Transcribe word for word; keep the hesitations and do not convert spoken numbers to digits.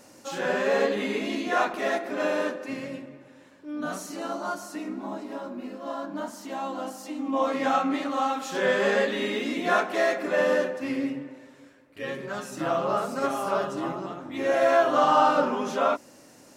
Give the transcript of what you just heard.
Čeli jaké kvety, nasjala si moja milá, nasjala si moja milá, všeli jaké kvety, keď nasjala, nasadila biela rúža.